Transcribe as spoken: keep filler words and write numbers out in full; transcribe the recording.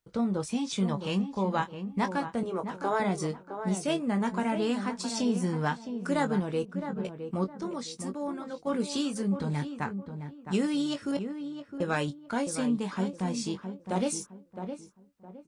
ほとんど選手の変更はなかったにもかかわらず、にせんななからゼロはちシーズンは、クラブの歴代で最も失望の残るシーズンとなった。ユーイーエフエー は一回戦で敗退し、ダレス